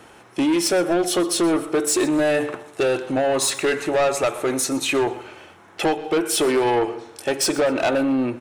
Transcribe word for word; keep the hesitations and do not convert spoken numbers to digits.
These have all sorts of bits in there that more security wise, like for instance your torque bits or your hexagon Allen